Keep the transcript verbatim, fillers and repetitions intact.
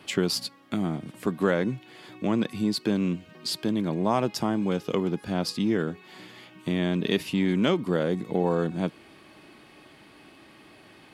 interest uh, for Greg, one that he's been spending a lot of time with over the past year. And if you know Greg or have